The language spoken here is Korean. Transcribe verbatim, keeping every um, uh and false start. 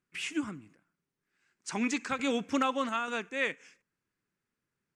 필요합니다. 정직하게 오픈하고 나아갈 때